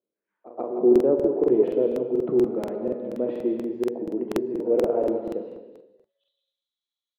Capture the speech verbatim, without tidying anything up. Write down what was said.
akunda gukoresha no gutunganya imashini ze ku buryo zihora ari nshya.